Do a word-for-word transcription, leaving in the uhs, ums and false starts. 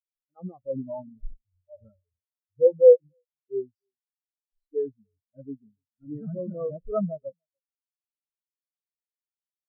and I'm not blaming all of you. Joe Milton is scares me every game. I mean, I don't know. That's what I'm not.